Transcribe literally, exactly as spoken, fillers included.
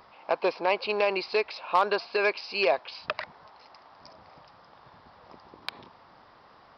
at this nineteen ninety-six Honda Civic C X.